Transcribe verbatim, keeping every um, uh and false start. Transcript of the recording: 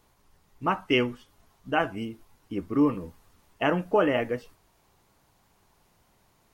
Mateus, Davi e Bruno eram colegas.